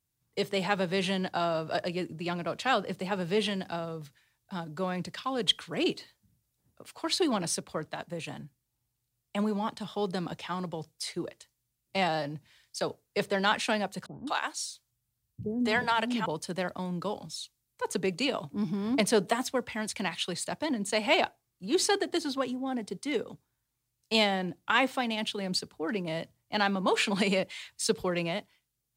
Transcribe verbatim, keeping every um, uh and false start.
if they have a vision of uh, the young adult child, if they have a vision of uh, going to college, great. Of course we want to support that vision. And we want to hold them accountable to it. And so if they're not showing up to class, they're not accountable to their own goals. That's a big deal. Mm-hmm. And so that's where parents can actually step in and say, hey, you said that this is what you wanted to do. And I financially am supporting it, and I'm emotionally supporting it.